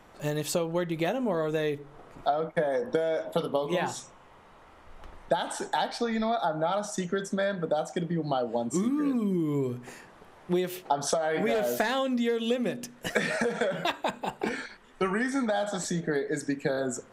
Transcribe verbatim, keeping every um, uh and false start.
And if so, where'd you get them, or are they? Okay, the for the vocals. Yeah. That's actually, you know what? I'm not a secrets man, but that's gonna be my one secret. Ooh, we have. I'm sorry, we guys. have found your limit. The reason that's a secret is because